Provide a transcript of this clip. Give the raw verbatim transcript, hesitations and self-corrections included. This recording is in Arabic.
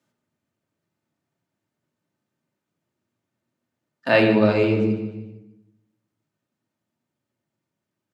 أيوه هي دي.